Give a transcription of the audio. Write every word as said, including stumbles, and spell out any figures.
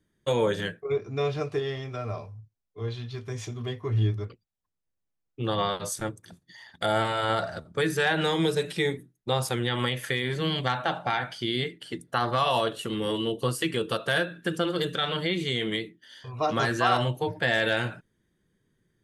hoje. Eu não jantei ainda, não. Hoje o dia tem sido bem corrido. Nossa. Ah, pois é, não, mas é que, nossa, minha mãe fez um vatapá aqui que tava ótimo. Eu não consegui. Eu tô até tentando entrar no regime, mas ela Vatapá? não coopera.